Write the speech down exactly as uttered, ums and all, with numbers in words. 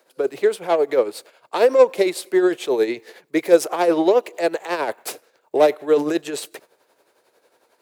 but here's how it goes. I'm okay spiritually because I look and act like religious people.